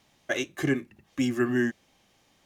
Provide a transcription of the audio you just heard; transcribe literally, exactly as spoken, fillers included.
but it couldn't be removed